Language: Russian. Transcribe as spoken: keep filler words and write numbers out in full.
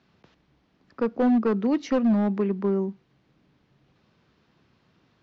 в каком году чернобыль был